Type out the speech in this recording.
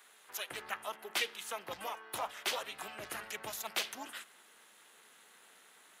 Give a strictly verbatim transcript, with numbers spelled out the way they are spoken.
यता अर्को केटीसँग मक्ख गरी घुम्न जान्थे बसन्तपुर।